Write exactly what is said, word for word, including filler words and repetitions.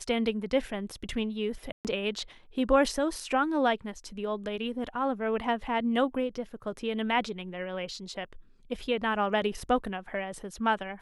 Understanding the difference between youth and age, he bore so strong a likeness to the old lady that Oliver would have had no great difficulty in imagining their relationship, if he had not already spoken of her as his mother.